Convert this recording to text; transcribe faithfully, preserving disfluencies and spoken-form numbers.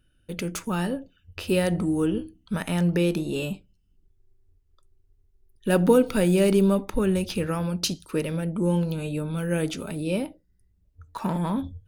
tutwal ki adwol ma en bedo iye. Labol pa yadi mapolle ki romo tic kwede madwong nyo i yo maraco aye, kongo